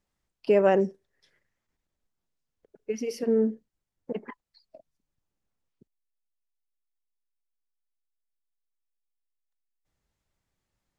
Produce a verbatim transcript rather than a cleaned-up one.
que van, que sí son...